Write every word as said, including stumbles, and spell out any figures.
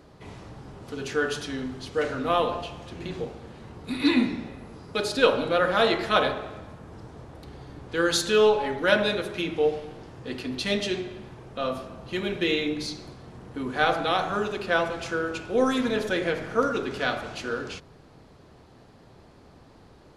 for the church to spread her knowledge to people. But still, no matter how you cut it, there is still a remnant of people, a contingent of human beings who have not heard of the Catholic Church, or even if they have heard of the Catholic Church,